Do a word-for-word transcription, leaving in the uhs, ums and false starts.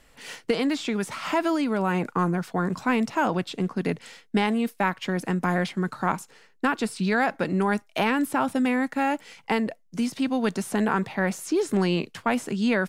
The industry was heavily reliant on their foreign clientele, which included manufacturers and buyers from across not just Europe, but North and South America. And these people would descend on Paris seasonally twice a year